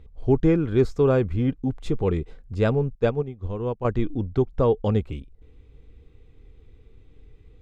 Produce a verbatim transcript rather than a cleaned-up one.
hotel রেস্তোরাঁয় ভিড় উপচে পড়ে, যেমন তেমনই ঘরোয়া পার্টির উদ্যোক্তাও অনেকেই